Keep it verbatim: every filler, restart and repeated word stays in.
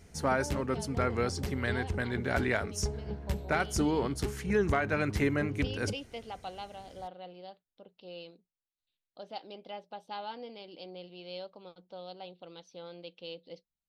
oder zum Diversity Management in der Allianz. Dazu und zu vielen weiteren Themen gibt es O sea, mientras pasaban en el, en el video como toda la información de que